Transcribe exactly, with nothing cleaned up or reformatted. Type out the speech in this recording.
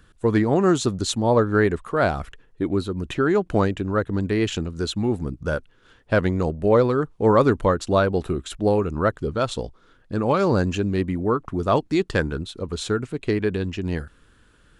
For the owners of the smaller grade of craft, it was a material point in recommendation of this movement that, having no boiler or other parts liable to explode and wreck the vessel, an oil engine may be worked without the attendance of a certificated engineer.